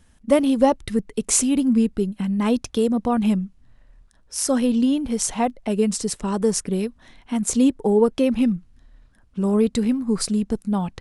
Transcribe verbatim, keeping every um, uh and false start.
Then he wept with exceeding weeping, and night came upon him. So he leaned his head against his father's grave, and sleep overcame him. Glory to him who sleepeth not,